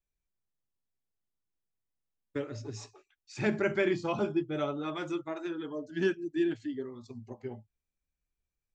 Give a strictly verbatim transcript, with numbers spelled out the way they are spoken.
Per- se- se- sempre per i soldi, però la maggior parte delle volte mi viene da dire figo, non sono proprio.